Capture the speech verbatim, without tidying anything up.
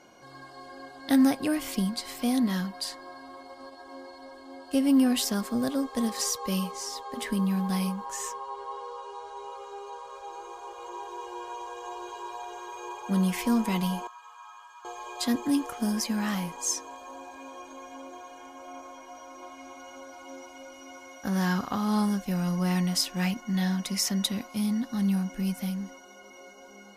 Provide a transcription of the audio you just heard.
and let your feet fan out, giving yourself a little bit of space between your legs. When you feel ready, gently close your eyes. Allow all of your awareness right now to center in on your breathing.